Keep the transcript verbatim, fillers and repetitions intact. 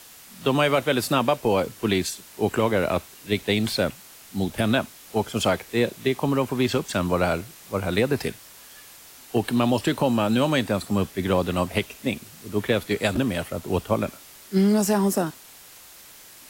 De har ju varit väldigt snabba på polis och åklagare att rikta in sig mot henne. Och som sagt, det, det kommer de få visa upp sen vad det, här, vad det här leder till. Och man måste ju komma, nu har man inte ens kommit upp i graden av häktning. Och då krävs det ju ännu mer för att åtala henne. Mm, vad säger Hansa?